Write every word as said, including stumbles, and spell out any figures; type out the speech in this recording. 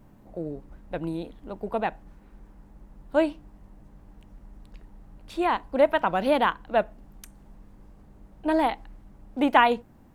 โอ้แบบนี้แล้วกูก็แบบเฮ้ยเชี่ยกูได้ไปต่างประเทศอะแบบนั่นแหละดีใจ